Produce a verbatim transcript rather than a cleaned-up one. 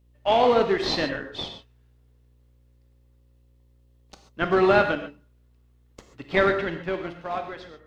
all other sinners. Number eleven, the character in Pilgrim's Progress.